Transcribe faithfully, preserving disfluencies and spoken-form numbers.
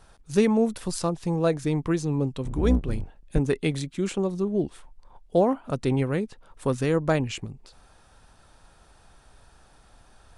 They moved for something like the imprisonment of Gwynplaine and the execution of the wolf, or, at any rate, for their banishment.